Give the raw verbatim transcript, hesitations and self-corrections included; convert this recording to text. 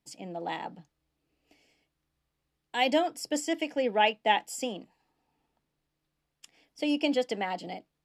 in the lab. I don't specifically write that scene. So you can just imagine it.